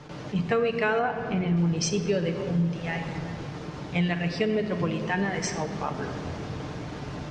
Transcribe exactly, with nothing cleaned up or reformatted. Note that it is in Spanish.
Está ubicada en el municipio de Jundiaí, en la región metropolitana de São Paulo.